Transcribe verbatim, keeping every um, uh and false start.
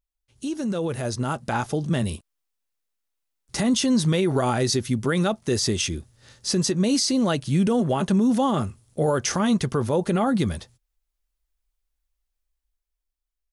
even though it has not baffled many. Tensions may rise if you bring up this issue, since it may seem like you don't want to move on or are trying to provoke an argument.